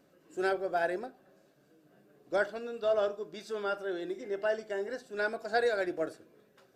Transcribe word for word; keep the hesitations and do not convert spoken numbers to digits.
चुनावको बारेमा गठबन्धन दलहरूको बीचमा मात्र होइन कि नेपाली कांग्रेस चुनावमा कसरी अगाडि बढ्छ